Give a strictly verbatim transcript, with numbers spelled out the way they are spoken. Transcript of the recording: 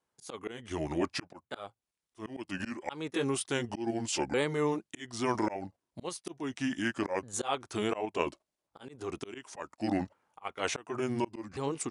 सगळें घेवन वचचें पडटा थंय वतगीर आमी तें नुस्तें गरोवन सगळे मेळून एक जण रावन मस्त पैकी एक रात जाग थंय रावतात आनी धर्तरेक फाट करून आकाशा कडेन नदर घेवन